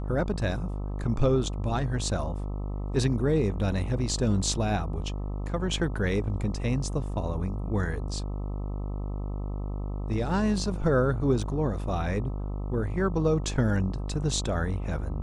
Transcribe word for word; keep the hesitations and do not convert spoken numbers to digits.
Her epitaph, composed by herself, is engraved on a heavy stone slab which covers her grave and contains the following words: "The eyes of her who is glorified were here below turned to the starry heaven."